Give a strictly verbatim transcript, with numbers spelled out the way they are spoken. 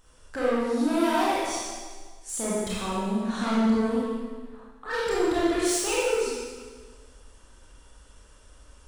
"Go yet," said Tommy humbly. "I don't understand."